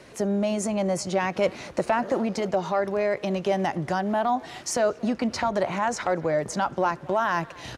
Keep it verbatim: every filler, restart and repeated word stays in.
It's amazing in this jacket, the fact that we did the hardware in, again, that gunmetal, so you can tell that it has hardware. It's not black black,